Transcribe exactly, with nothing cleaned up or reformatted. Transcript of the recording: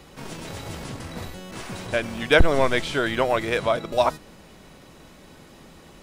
And you definitely want to make sure you don't want to get hit by the block.